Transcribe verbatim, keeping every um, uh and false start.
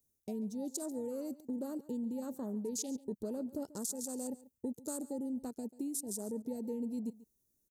एनजीओच्या वळेरेंत उडान India foundation उपलब्ध आसा जाल्यार उपकार करून ताका तीस हजार रुपया देणगी दी.